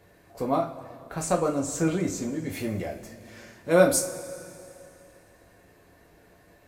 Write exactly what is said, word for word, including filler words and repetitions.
Aklıma Kasabanın Sırrı isimli bir film geldi. Evet.